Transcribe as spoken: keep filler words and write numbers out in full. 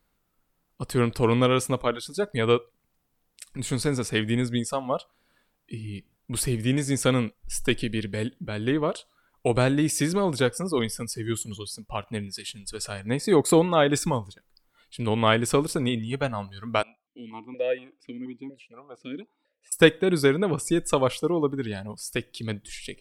atıyorum torunlar arasında paylaşılacak mı? Ya da düşünsenize sevdiğiniz bir insan var. Ee, bu sevdiğiniz insanın siteki bir bel- belleği var. O belleği siz mi alacaksınız? O insanı seviyorsunuz, o sizin partneriniz, eşiniz vesaire neyse, yoksa onun ailesi mi alacak? Şimdi onun ailesi alırsa niye, niye ben almıyorum? Ben onlardan daha iyi savunabileceğimi düşünüyorum vesaire. Stekler üzerine vasiyet savaşları olabilir yani. O stek kime düşecek?